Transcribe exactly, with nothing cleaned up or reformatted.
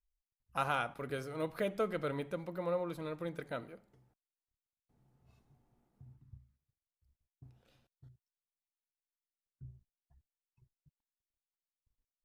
Ajá, porque es un objeto que permite a un Pokémon evolucionar por intercambio.